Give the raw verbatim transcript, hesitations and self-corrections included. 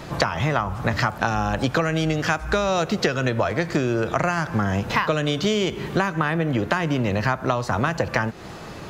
จ่ายให้เรานะครับอีกกรณีหนึ่งครับก็ที่เจอกันบ่อยๆก็คือรากไม้กรณีที่รากไม้มันอยู่ใต้ดินเนี่ยนะครับเราสามารถจัดการ